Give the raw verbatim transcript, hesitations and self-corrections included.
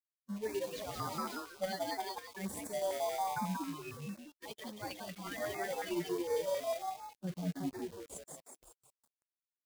real job, but I still, I can like admire what they do, like on purpose.